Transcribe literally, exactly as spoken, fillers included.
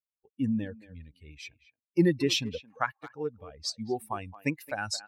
in their communication. In addition to practical advice, you will find Think Fast,